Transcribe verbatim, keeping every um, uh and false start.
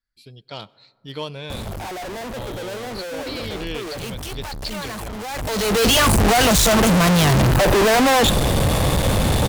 있으니까 이거는 alarmante que tenemos de 소리를 들으면 되게 집중적이야. O deberían jugar los hombres mañana. Opinamos